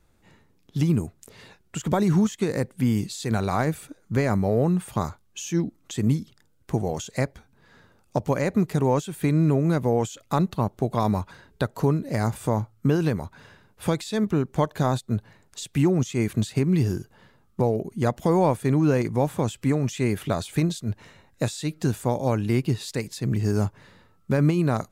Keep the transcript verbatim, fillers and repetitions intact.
lige nu. Du skal bare lige huske, at vi sender live hver morgen fra syv til ni på vores app. Og på appen kan du også finde nogle af vores andre programmer, der kun er for medlemmer. For eksempel podcasten Spionchefens Hemmelighed, hvor jeg prøver at finde ud af, hvorfor spionchef Lars Findsen er sigtet for at lække statshemmeligheder. Hvad mener